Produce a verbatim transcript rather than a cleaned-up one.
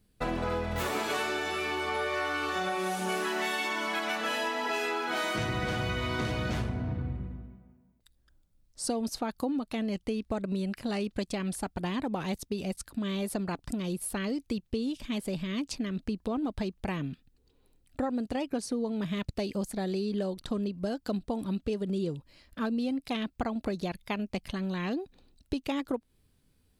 សូមស្វាគមន៍មកកាន់នេតិព័ត៌មានខ្លីប្រចាំសប្តាហ៍របស់ เอส บี เอส ខ្មែរសម្រាប់ថ្ងៃសៅរ៍ទីពីរខែសីហាឆ្នាំពីរពាន់ម្ភៃប្រាំរដ្ឋមន្ត្រីក្រសួងមហាផ្ទៃអូស្ត្រាលីលោក Tony Burke កំពុងអំពាវនាវឲ្យមានការប្រុងប្រយ័ត្នកាន់តែខ្លាំងឡើងពីការគ្រប់